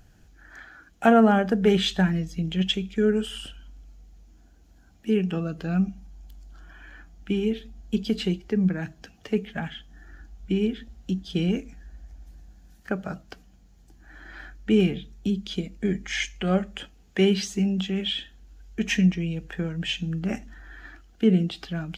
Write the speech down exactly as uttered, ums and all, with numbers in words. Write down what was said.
Aralarda beş tane zincir çekiyoruz. Bir doladım. bir iki çektim, bıraktım. Tekrar bir iki kapattım. bir iki üç dört beş zincir. Üçüncüyü yapıyorum şimdi. Birinci trabzan,